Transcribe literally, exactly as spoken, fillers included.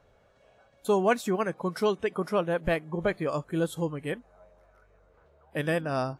So once you want to control, take control of that bag, go back to your Oculus Home again. And then uh,